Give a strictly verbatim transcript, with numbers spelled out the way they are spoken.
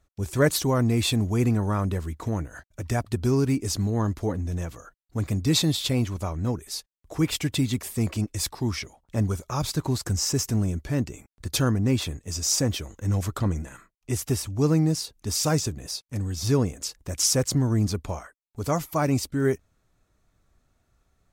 With threats to our nation waiting around every corner, adaptability is more important than ever. When conditions change without notice, quick strategic thinking is crucial. And with obstacles consistently impending, determination is essential in overcoming them. It's this willingness, decisiveness, and resilience that sets Marines apart. With our fighting spirit...